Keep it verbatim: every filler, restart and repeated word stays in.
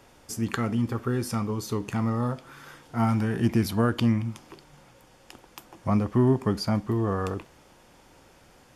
S D card interface and also camera, and uh, it is working wonderful. For example, uh,